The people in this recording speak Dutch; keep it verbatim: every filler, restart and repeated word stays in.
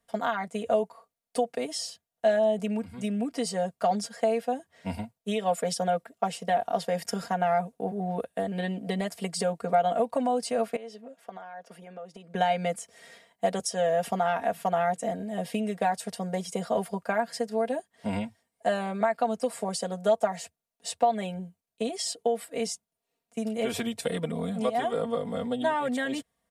van Aert, die ook top is. Uh, die, moet, mm-hmm. die moeten ze kansen geven. Mm-hmm. Hierover is dan ook, als, je daar, als we even teruggaan naar hoe, de, de Netflix-docu, waar dan ook commotie over is. Van Aert of Jumbo is niet blij met hè, dat ze Van Aert, Van Aert en uh, Vingegaard soort van een beetje tegenover elkaar gezet worden. Mm-hmm. Uh, maar ik kan me toch voorstellen dat daar spanning is. Of is die... Tussen die twee bedoel je? Wat, ja? uh, uh, uh, uh, nou, nou niet